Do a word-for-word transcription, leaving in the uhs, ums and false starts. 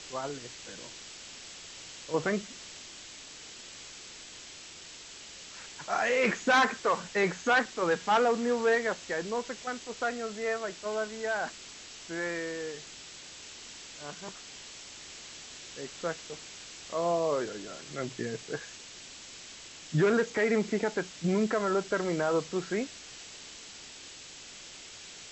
actuales, pero... O sea, en... ah, exacto, exacto, de Fallout New Vegas, que no sé cuántos años lleva y todavía... se... Ajá. Exacto. Ay, ay, ay, no empieces. Yo el Skyrim, fíjate, nunca me lo he terminado, ¿tú sí?